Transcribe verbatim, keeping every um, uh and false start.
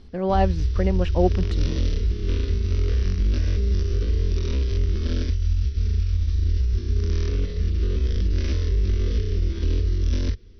Their lives is pretty much open to me.